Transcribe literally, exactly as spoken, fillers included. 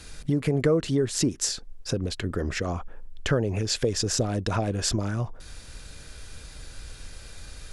"You can go to your seats," said Mister Grimshaw, turning his face aside to hide a smile.